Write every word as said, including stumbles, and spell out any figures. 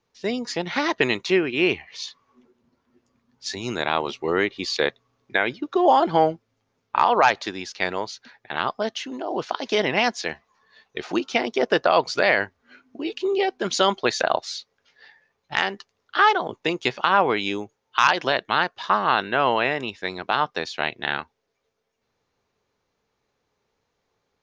Things can happen in two years. Seeing that I was worried, he said, "Now you go on home. I'll write to these kennels, and I'll let you know if I get an answer. If we can't get the dogs there, we can get them someplace else. And I don't think if I were you, I'd let my pa know anything about this right now."